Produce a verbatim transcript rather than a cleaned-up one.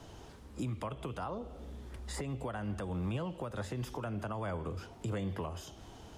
Import total? cent quaranta-un mil quatre-cents quaranta-nou euros, I V A inclòs.